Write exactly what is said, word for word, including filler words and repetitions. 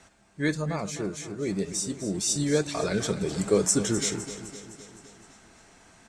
约特纳市是瑞典西部西约塔兰省的一个自治市。